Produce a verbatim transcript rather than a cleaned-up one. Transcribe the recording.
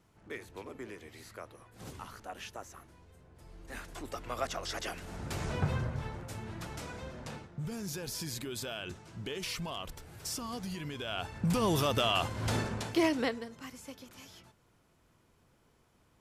Biz bunu biliriz, Kado. Axtarışdasan. Pul tapmağa çalışacağım. Bənzərsiz gözəl beş mart saat iyirmidə Dalğada. Gəl məndən Parisə gedək.